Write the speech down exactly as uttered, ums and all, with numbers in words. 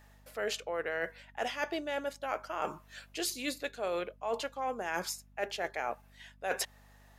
first order at happy mammoth dot com. Just use the code AltarCallMaths at checkout. That's